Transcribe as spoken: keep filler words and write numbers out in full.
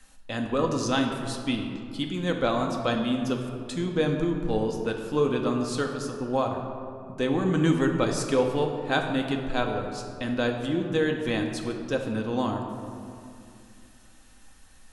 and well designed for speed, keeping their balance by means of two bamboo poles that floated on the surface of the water. They were maneuvered by skillful, half-naked paddlers, and I viewed their advance with definite alarm.